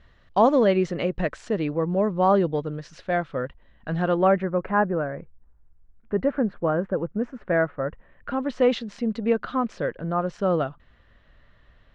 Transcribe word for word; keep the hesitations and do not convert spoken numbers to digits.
All the ladies in Apex City were more voluble than Missus Fairford, and had a larger vocabulary. The difference was that with Missus Fairford, conversation seemed to be a concert and not a solo.